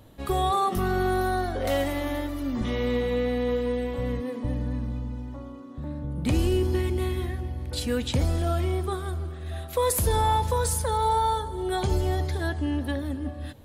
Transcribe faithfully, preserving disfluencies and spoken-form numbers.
có mưa em đêm đi bên em chiều trên lối vắng phố xa phố xa ngang như thật gần